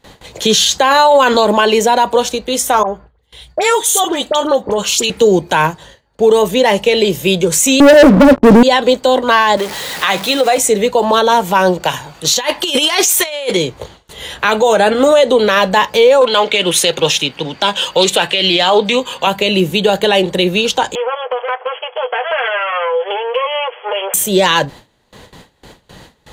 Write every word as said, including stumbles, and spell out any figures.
que estão a normalizar a prostituição. Eu só me torno prostituta por ouvir aquele vídeo. Se eu queria me tornar, aquilo vai servir como alavanca. Já queria ser. Agora, não é do nada, eu não quero ser prostituta, ou isso, aquele áudio, ou aquele vídeo, aquela entrevista, e vou me tornar prostituta. Não, ninguém é influenciado.